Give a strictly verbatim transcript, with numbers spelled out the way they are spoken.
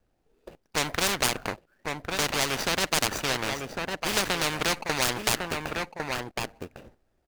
Compró el barco, compró, le realizó reparaciones, realizó reparaciones y lo renombró como Antártica.